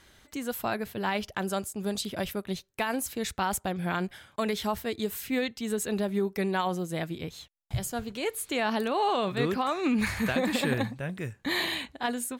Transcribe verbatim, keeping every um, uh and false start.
diese Folge vielleicht. Ansonsten wünsche ich euch wirklich ganz viel Spaß beim Hören und ich hoffe, ihr fühlt dieses Interview genauso sehr wie ich. Erstmal, wie geht's dir? Hallo, willkommen. Gut. Dankeschön, danke. Alles super.